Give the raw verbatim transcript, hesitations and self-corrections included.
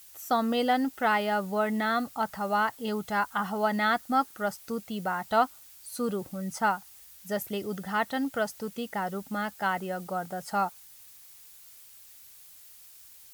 सम्मेलन प्रायः वर्णम अथवा एउटा आह्वानात्मक प्रस्तुतिबाट सुरु हुन्छ जसले उद्घाटन प्रस्तुतिका रूपमा कार्य गर्दछ।